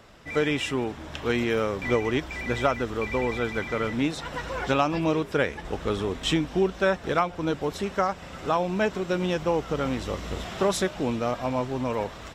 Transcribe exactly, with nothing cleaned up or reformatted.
Perișul îi găurit, deja de vreo douăzeci de cărămizi, de la numărul trei au căzut. Și în curte eram cu nepoțica, la un metru de mine două cărămizi au căzut. Într-o secundă am avut noroc.